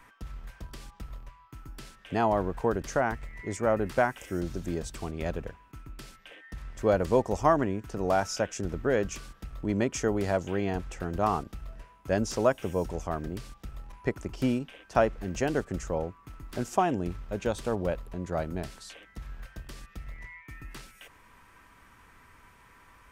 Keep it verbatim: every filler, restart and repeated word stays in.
Now our recorded track is routed back through the V S twenty editor. To add a vocal harmony to the last section of the bridge, we make sure we have Reamp turned on. Then select the vocal harmony, pick the key, type, and gender control, and finally adjust our wet and dry mix.